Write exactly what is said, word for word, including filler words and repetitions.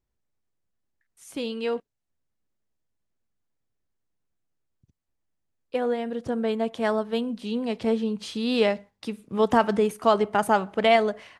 Sim, eu, eu lembro também daquela vendinha que a gente ia, que voltava da escola e passava por ela.